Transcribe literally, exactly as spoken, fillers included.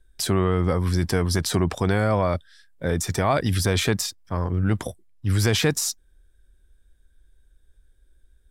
solo, vous êtes, vous êtes solopreneur, euh, et cetera. Ils vous achètent, enfin, le pro, ils vous achètent